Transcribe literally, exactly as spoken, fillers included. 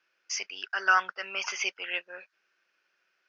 City along the Mississippi River.